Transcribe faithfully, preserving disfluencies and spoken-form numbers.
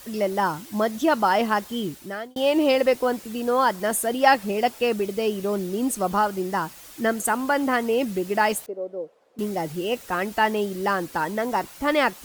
ಇಲ್ಲೆಲ್ಲ ಮಧ್ಯ ಬಾಯಿ ಹಾಕಿ ನಾನ್ ಏನ್ ಹೇಳ್ಬೇಕು ಅಂತಿದ್ದೀನೋ ಅದನ್ನ ಸರಿಯಾಗಿ ಹೇಳಕ್ಕೆ ಬಿಡದೆ ಇರೋ ನಿನ್ ಸ್ವಭಾವದಿಂದ ನಮ್ ಸಂಬಂಧನೇ ಬಿಗಡಾಯಿಸ್ತಿರೋದು ನಿಂಗ್ ಅದ್ ಹೇಗ್ ಕಾಣ್ತಾನೆ ಇಲ್ಲ ಅಂತ ನಂಗೆ ಅರ್ಥನೇ ಆಗ್ತಿಲ್ಲ.